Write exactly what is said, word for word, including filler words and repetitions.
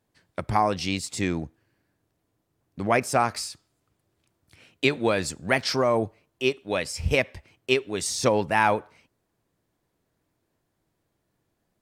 Apologies to the White Sox. It was retro. It was hip. It was sold out.